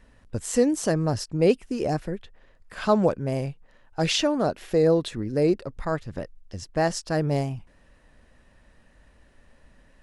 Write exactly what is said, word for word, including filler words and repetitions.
But since I must make the effort, come what may, I shall not fail to relate a part of it as best I may.